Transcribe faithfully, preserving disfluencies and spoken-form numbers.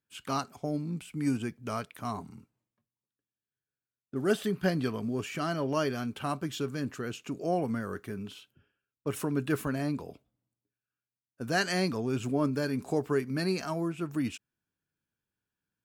scott holmes music dot com. The Resting Pendulum will shine a light on topics of interest to all Americans, but from a different angle. That angle is one that incorporates many hours of research